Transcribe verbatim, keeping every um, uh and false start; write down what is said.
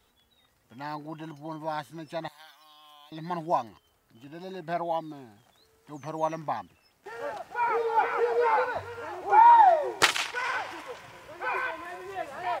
Tenang udel pun vas na cana leman huang. Jadi le berwam tu berwalem bam.